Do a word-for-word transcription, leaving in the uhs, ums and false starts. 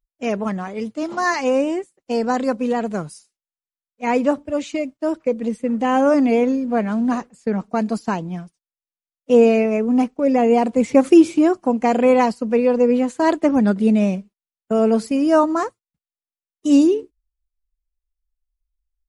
Eh, bueno, el tema es eh, Barrio Pilar dos. Hay dos proyectos que he presentado en él, bueno, unos, hace unos cuantos años. Eh, una escuela de artes y oficios con carrera superior de bellas artes, bueno, tiene todos los idiomas, y